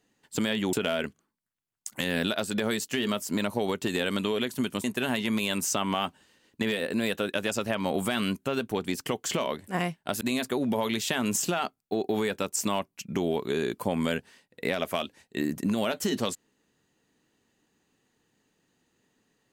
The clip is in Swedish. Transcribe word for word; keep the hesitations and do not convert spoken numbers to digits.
som jag har gjort sådär. Eh, alltså det har ju streamats mina shower tidigare, men då liksom ut, inte den här gemensamma, ni vet, ni vet att jag satt hemma och väntade på ett visst klockslag. Nej. Alltså det är en ganska obehaglig känsla och, och vet att snart då eh, kommer i alla fall eh, några tiotals